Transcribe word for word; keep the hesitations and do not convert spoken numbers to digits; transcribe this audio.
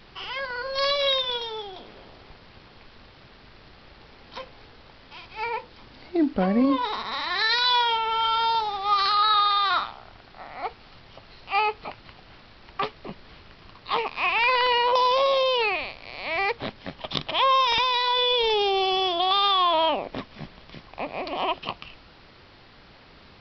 Hey, buddy.